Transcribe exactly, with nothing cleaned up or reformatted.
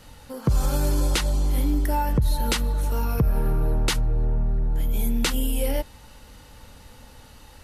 And got so far, but in the end